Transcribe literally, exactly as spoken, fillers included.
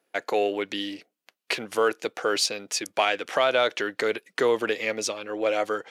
That goal would be convert the person to buy the product or go to, go over to Amazon or whatever.